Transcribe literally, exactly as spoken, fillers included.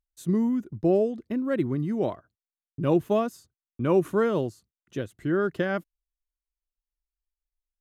Smooth, bold, and ready when you are. No fuss, no frills, just pure caffeine.